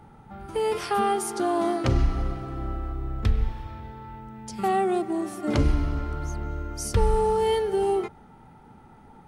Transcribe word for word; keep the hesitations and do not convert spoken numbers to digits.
It has done terrible things. So